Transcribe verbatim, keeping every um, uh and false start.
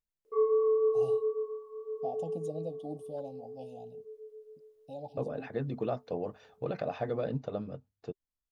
اهي. فاعتقد زي ما انت بتقول فعلا والله يعني كلامك طبعا مظبوط. الحاجات دي كلها اتطور. اقول لك على حاجه بقى، انت لما